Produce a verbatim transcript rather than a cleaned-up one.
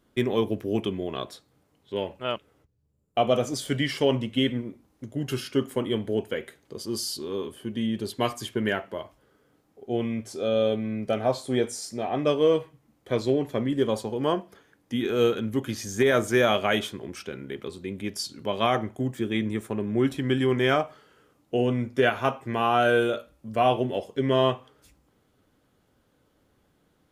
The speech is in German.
zehn Euro Brot im Monat. So. Ja. Aber das ist für die schon, die geben ein gutes Stück von ihrem Brot weg. Das ist äh, für die, das macht sich bemerkbar. Und ähm, dann hast du jetzt eine andere Person, Familie, was auch immer, die äh, in wirklich sehr, sehr reichen Umständen lebt. Also denen geht es überragend gut. Wir reden hier von einem Multimillionär. Und der hat mal, warum auch immer,